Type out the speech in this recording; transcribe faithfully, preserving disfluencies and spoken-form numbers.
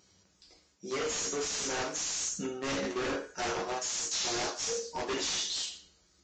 Jens Bosmans naît le à Lorentz-Stad, en Belgique.